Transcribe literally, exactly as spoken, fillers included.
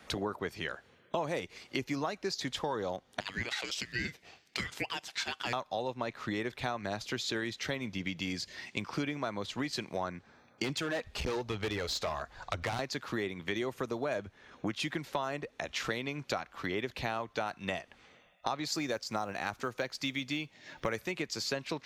to work with here. Oh, hey, if you like this tutorial, check out all of my Creative Cow Master Series training D V Ds, including my most recent one, Internet Killed the Video Star, a guide to creating video for the web, which you can find at training dot creative cow dot net. Obviously, that's not an After Effects D V D, but I think it's essential